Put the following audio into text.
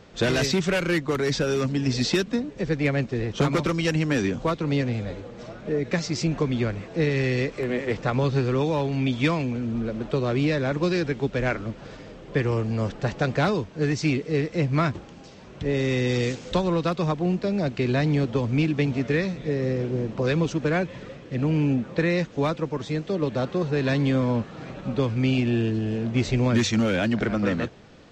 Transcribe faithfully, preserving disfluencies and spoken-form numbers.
O sea, la cifra récord esa de dos mil diecisiete... Efectivamente. Son cuatro millones y medio. Cuatro millones y medio. Eh, casi cinco millones. Eh, estamos, desde luego, a un millón todavía largo de recuperarlo. Pero no está estancado. Es decir, eh, es más, eh, todos los datos apuntan a que el año dos mil veintitrés eh, podemos superar en un tres a cuatro por ciento los datos del año dos mil diecinueve. diecinueve, año prepandemia.